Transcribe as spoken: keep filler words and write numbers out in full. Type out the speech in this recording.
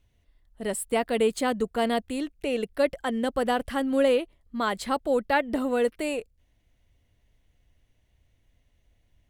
रस्त्याकडेच्या दुकानातील तेलकट अन्नपदार्थांमुळे माझ्या पोटात ढवळते.